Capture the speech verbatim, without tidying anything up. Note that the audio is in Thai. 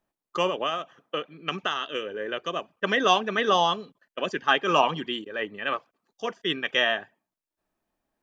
ก็แบบว่า เอ่อ น้ำตาเอ่อเลย แล้วก็แบบจะไม่ร้อง จะไม่ร้อง แต่ว่าสุดท้ายก็ร้องอยู่ดี อะไรอย่างเงี้ย แบบโคตรฟินอะแก